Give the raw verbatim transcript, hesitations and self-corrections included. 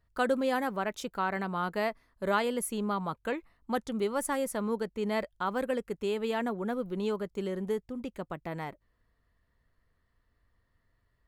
கடுமையான வறட்சி காரணமாக, ராயலசீமா மக்கள் மற்றும் விவசாய சமூகத்தினர் அவர்களுக்குத் தேவையான உணவு விநியோகத்திலிருந்து துண்டிக்கப்பட்டனர்.